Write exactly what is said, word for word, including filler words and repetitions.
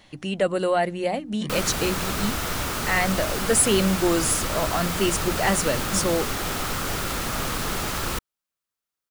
P O O R V I B H A V E, and the same goes uh, on Facebook as well. So